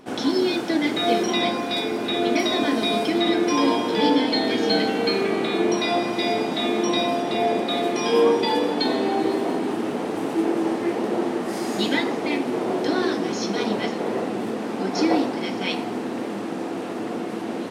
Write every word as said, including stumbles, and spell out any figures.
禁煙となっております。皆様のご協力をお願いいたします。にばん線ドアが閉まります。ご注意ください。